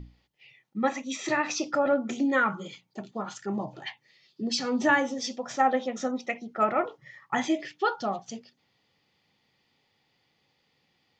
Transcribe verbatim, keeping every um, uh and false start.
Ma taki strach się korol glinawy, ta płaska mopę. I musiałam zajrzeć się po ksadach, jak zrobić taki korol, ale jak po to, jak...